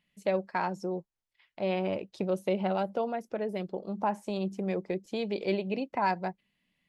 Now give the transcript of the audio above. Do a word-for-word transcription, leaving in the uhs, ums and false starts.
se é o caso, eh, que você relatou, mas, por exemplo, um paciente meu que eu tive, ele gritava.